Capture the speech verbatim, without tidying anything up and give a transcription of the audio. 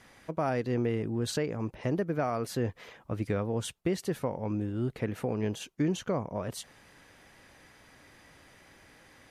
Arbejde med U S A om pandabevarelse, og vi gør vores bedste for at møde Californiens ønsker og at